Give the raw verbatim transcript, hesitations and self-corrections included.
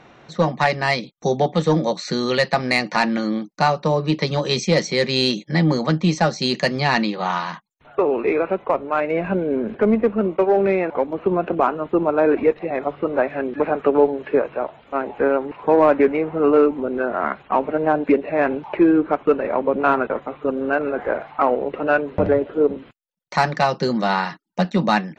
ส่วงภายในผู้บ่ประสงค์ออกสื่อและตำแหน่งท่านหนึ่งกล่าวต่อวิทยุเอเชียเสรีในมื้อวันที่ยี่สิบสี่กันยายนนี้ว่าโตเอกรัฐกรใหม่นี่หั่นก็มีแต่เพิ่นตกลงในของบ่ซุมรัฐบาลเนาะซุมรายละเอียดที่ให้ภาคส่วนใดหั่นบ่ทันตกลงเถื่อเจ้าไปเติมเพราะว่าเดี๋ยวนี้เพิ่นเริ่มมันเอาพนักงานเปลี่ยนแทนคือภาคส่วนใดเอาบ่นานแล้วก็ภาคส่วนนั้นแล้วก็เอาเท่านั้นบ่ได้เพิ่มท่านกล่าวเติมว่าปัจจุบัน